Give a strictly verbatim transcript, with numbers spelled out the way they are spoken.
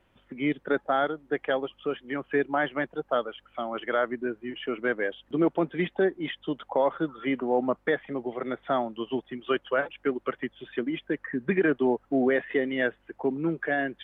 conseguir tratar daquelas pessoas que deviam ser mais bem tratadas, que são as grávidas e os seus bebés. Do meu ponto de vista, isto decorre devido a uma péssima governação dos últimos oito anos pelo Partido Socialista, que degradou o S N S como nunca antes